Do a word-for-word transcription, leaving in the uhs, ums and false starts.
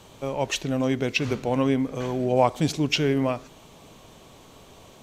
opština Novi Bečej, da ponovim, u ovakvim slučajevima